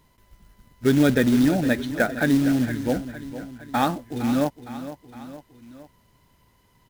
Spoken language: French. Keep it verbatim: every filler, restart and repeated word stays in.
Benoît d'Alignan naquit à Alignan-du-Vent, à au nord.